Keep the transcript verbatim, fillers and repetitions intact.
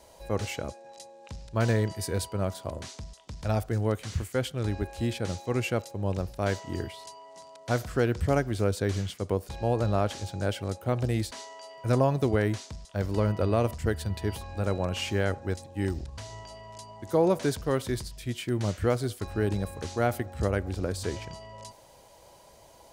Photoshop. My name is Espen Oxholm, and I've been working professionally with KeyShot and Photoshop for more than five years. I've created product visualizations for both small and large international companies, and along the way, I've learned a lot of tricks and tips that I want to share with you. The goal of this course is to teach you my process for creating a photographic product visualization.